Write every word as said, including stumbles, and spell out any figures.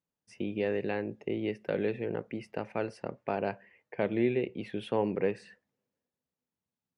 Sigue adelante y establece una pista falsa para Carlyle y sus hombres.